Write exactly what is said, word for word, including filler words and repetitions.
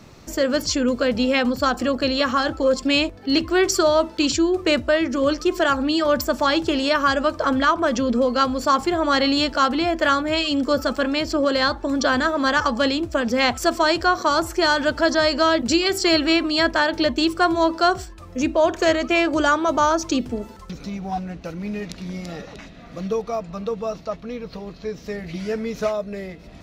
Service शुरू कर दी है। मुसाफिरों के लिए हर कोच में liquid soap, tissue paper roll की फराहमी और सफाई के लिए हर वक्त अमला मौजूद होगा। मुसाफिर हमारे लिए काबिल एहतराम है, इनको सफर में सहूलियात पहुंचाना हमारा अव्वलीन फर्ज है। सफाई का खास ख्याल रखा जाएगा। जी एस रेलवे मियां तारक लतीफ का मौक़िफ़। रिपोर्ट कर रहे थे गुलाम अब्बास टीपू। वो हमने टर्मिनेट किए हैं। बंदों का बंदोबस्त अपनी रिसोर्सेज से डी एम ई साहब ने